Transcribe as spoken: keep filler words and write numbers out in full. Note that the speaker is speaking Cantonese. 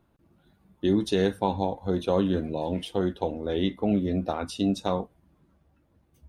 表姐放學去左元朗翠同里公園打韆鞦